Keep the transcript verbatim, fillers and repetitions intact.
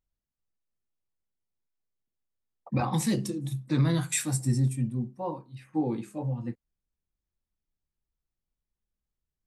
Bah, en fait, de, de manière que je fasse des études ou pas, il faut, il faut avoir les